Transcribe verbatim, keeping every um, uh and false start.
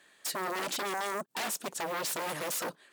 to watching new aspects of our side hustle.